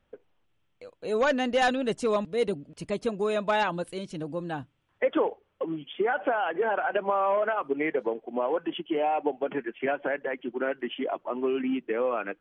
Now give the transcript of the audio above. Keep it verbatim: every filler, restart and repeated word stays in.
Wannan da ya nuna cewa bai da cikakken goyon baya a matsayin shi na gwamna. Eto, siyasa a jihar Adamawa wani abu ne daban kuma wadda shike ya bambanta da siyasa yadda ake gudanar da shi a bangarori da yawa na